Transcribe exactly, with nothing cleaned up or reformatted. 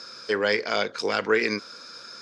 right, uh, collaborate and